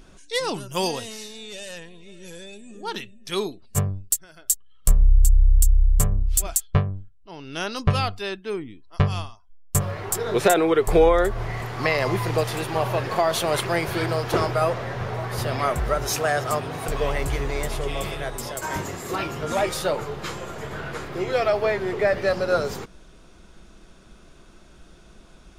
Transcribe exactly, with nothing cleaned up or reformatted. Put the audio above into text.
You know it. What it do? What? Know nothing about that, do you? Uh-uh. What's happening with the corn? Man, we finna go to this motherfucking car show in Springfield, you know what I'm talking about? Send my brother slash uncle, we finna go ahead and get it in, show motherfucker how to champagne. Light, the light show. And we on our way to the goddamn it us.